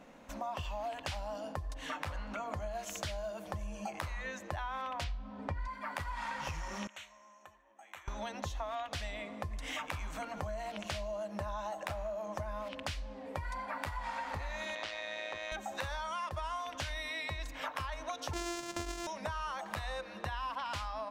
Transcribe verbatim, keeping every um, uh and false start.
My heart up when the rest of me is down. You, you enchant me even when you're not around. If there are boundaries, I will try to knock them down.